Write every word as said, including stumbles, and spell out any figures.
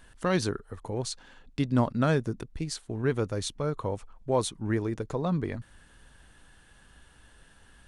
Fraser, of course, did not know that the peaceful river they spoke of was really the Columbia.